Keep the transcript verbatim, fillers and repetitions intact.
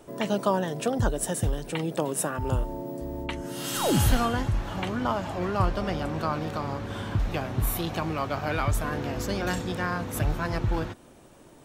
大概個零鐘頭嘅車程咧，終於到站啦。試過咧，好耐好耐都未飲過呢個楊枝甘露嘅許留山嘅，所以咧依家整翻一杯。